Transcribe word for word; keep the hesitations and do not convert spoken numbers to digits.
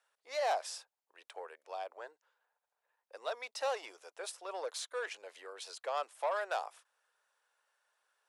"Yes," retorted Gladwin. "And let me tell you that this little excursion of yours has gone far enough."